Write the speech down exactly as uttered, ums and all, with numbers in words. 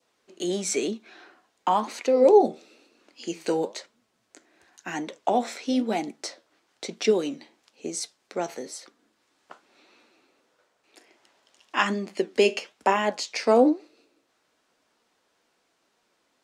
easy after all, he thought, and off he went to join his brothers. And the big bad troll?